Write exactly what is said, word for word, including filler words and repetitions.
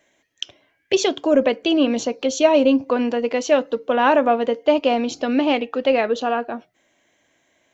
Pisut kurb, et inimesed, kes jahiringkondadega seotud pole, arvavad, et tegemist on meheliku tegevusalaga.